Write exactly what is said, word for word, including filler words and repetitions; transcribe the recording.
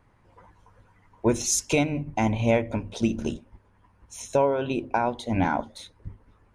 With skin and hair completely, thoroughly out and out.